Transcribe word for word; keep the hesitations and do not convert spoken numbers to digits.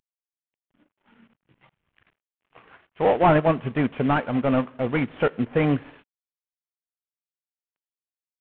So what I want to do tonight, I'm going to read certain things